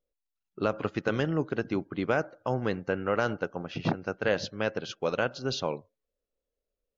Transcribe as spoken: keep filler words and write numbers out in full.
L'aprofitament lucratiu privat augmenta en noranta coma seixanta-tres metres quadrats de sòl.